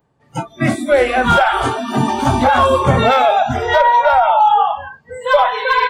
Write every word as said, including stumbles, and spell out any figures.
This way and that. Cast from her. Look round.